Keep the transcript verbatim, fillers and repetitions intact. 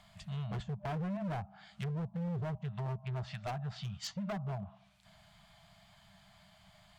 Sim. Mas seu pai vai lembrar. Eu botei um outdoor aqui na cidade assim, cidadão.